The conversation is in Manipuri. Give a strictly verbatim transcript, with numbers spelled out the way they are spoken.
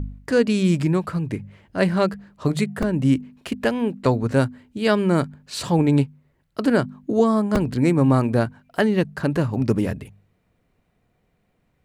ꯀꯔꯤꯒꯤꯅꯣ ꯈꯪꯗꯦ, ꯑꯩꯍꯥꯛ ꯍꯧꯖꯤꯛꯀꯥꯟꯗꯤ ꯈꯤꯇꯪ ꯇꯧꯕꯗ ꯌꯥꯝꯅ ꯁꯥꯎꯅꯤꯡꯉꯤ ꯑꯗꯨꯅ ꯋꯥ ꯉꯥꯡꯗ꯭ꯔꯤꯉꯩ ꯃꯃꯥꯡꯗ ꯑꯅꯤꯔꯛ ꯈꯟꯊꯍꯧꯗꯕ ꯌꯥꯗꯦ꯫